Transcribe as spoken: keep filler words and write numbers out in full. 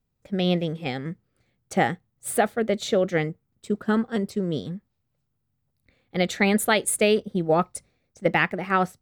commanding him to suffer the children to come unto me. In a trance-like state, he walked to the back of the house,